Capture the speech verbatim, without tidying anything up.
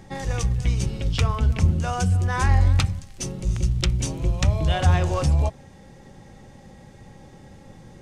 Last night that I was